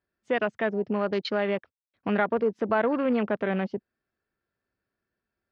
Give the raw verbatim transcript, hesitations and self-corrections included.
Сэр, рассказывает молодой человек, он работает с оборудованием, которое носит